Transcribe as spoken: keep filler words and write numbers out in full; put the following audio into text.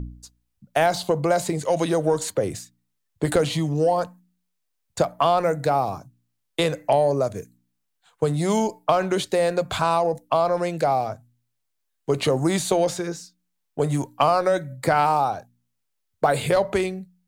ask for blessings over your workspace because you want to honor God in all of it. When you understand the power of honoring God with your resources, when you honor God by helping